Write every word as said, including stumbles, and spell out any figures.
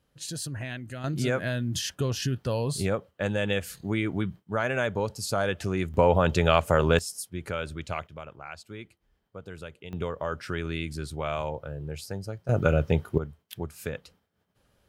It's just some handguns yep. and, and sh go shoot those. Yep. And then if we, we, Ryan and I both decided to leave bow hunting off our lists because we talked about it last week, but there's like indoor archery leagues as well. And there's things like that that I think would, would fit.